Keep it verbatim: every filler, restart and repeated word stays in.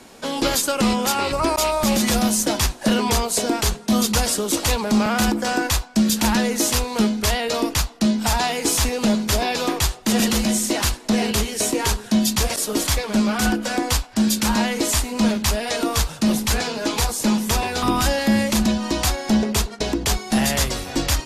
Un beso robado, diosa, hermosa, tus besos que me matan. Ay, si me pego, ay, si me pego. Delicia, delicia, besos que me matan. Ay, si me pego, nos prendemos en fuego, ey. Ey,